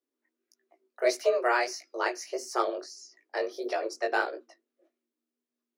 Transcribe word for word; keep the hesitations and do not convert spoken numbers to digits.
Christian Bryce likes his songs and he joins the band.